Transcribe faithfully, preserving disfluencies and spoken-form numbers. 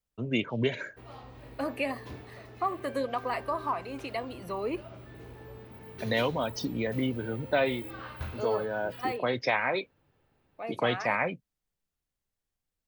Hướng gì không biết. Ơ kìa, không, từ từ đọc lại câu hỏi đi, chị đang bị rối. Nếu mà chị à, đi về hướng Tây, Ừ, rồi à, chị Tây, quay trái, quay chị quay trái trái,